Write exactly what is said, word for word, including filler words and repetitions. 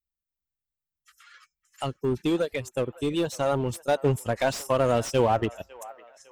El cultiu d'aquesta orquídia s'ha demostrat un fracàs fora del seu hàbitat.